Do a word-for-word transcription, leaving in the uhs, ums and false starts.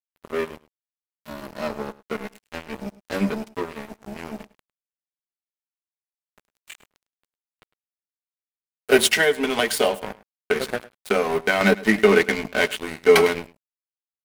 creating uh, our inventory and community. It's transmitted like cell phone, basically. Okay. So down at Pico, they can actually go in